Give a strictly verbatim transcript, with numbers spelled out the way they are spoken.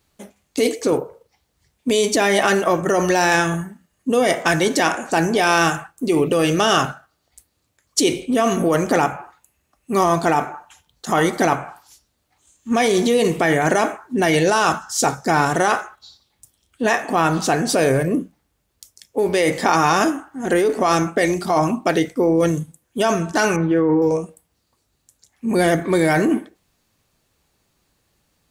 ภิกษุมีใจอันอบรมแล้วด้วยอนิจจสัญญาอยู่โดยมากจิตย่อมหวนกลับงอกลับถอยกลับไม่ยื่นไปรับในลาภสักการะและความสรรเสริญอุเบกขาหรือความเป็นของปฏิกูลย่อมตั้งอยู่เหมือนเหมือน